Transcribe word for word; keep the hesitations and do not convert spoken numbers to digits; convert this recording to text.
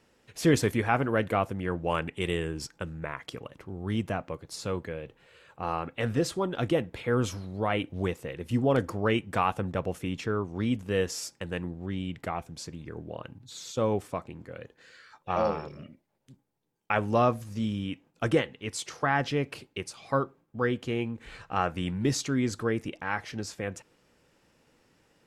Seriously, if you haven't read Gotham Year One, it is immaculate. Read that book. It's so good. Um, and this one, again, pairs right with it. If you want a great Gotham double feature, read this and then read Gotham City Year One. So fucking good. Um, oh. I love the, again, it's tragic. It's heartbreaking. Uh, the mystery is great. The action is fantastic.